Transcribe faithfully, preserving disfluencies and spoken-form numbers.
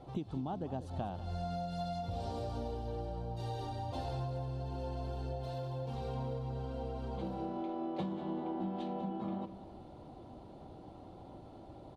Tito Madagaskar.